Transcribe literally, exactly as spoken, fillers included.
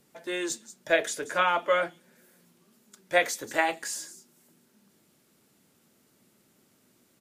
pecs to copper, pecs to pecs.